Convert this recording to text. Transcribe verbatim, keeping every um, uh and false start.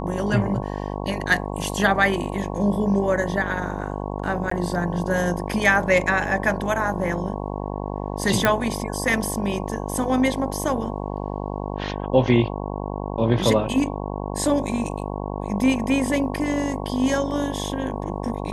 Eu lembro-me, em- ah, isto já vai um rumor já há, há vários anos de, de que a, Ade- a, a cantora Adele, não sei se Sim, já ouviste, e o Sam Smith são a mesma pessoa. ouvi, ouvi falar. E, são, e, di- dizem que, que eles. eh, por-